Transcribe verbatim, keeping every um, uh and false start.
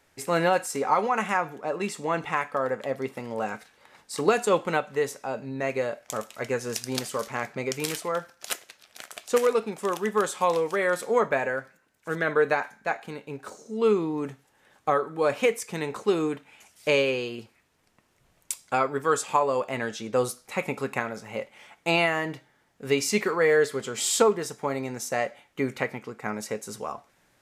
So let's see. I want to have at least one pack art of everything left. So let's open up this uh, Mega, or I guess this Venusaur pack, Mega Venusaur. So we're looking for reverse holo rares or better. Remember that that can include, or well, hits can include a uh, reverse holo energy. Those technically count as a hit. And the secret rares, which are so disappointing in the set, do technically count as hits as well.